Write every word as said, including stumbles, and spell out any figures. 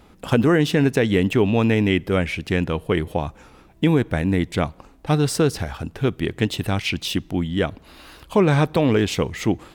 很多人现在在研究莫内那段时间的绘画，因为白内障，它的色彩很特别，跟其他时期不一样。后来他动了手术，